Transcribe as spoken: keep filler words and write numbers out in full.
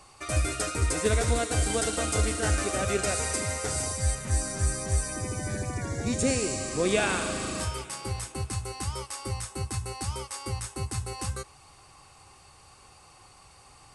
Silakan mengantar sebuah tentang permintaan kita hadirkan. D J goyang.